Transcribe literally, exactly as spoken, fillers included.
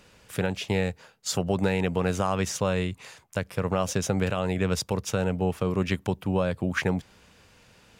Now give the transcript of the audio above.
finančně svobodnej nebo nezávislej, tak rovná si, jsem vyhrál někde ve sportce nebo v Eurojackpotu a jako už nemusím.